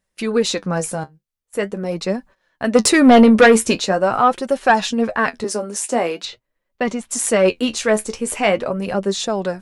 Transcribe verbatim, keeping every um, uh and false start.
"If you wish it, my son," said the Major, and the two men embraced each other after the fashion of actors on the stage. That is to say, each rested his head on the other's shoulder.